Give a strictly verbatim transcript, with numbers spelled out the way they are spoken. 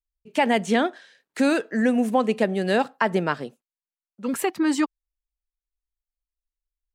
canadien que le mouvement des camionneurs a démarré. Donc cette mesure